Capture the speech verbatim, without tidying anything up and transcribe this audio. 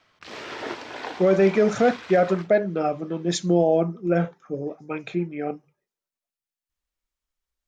Roedd ei gylchrediad yn bennaf yn Ynys Môn, Lerpwl a Manceinion.